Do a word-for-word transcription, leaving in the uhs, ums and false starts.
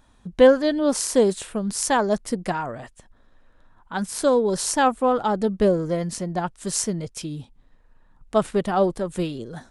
The building was searched from cellar to garret, and so were several other buildings in that vicinity, but without avail.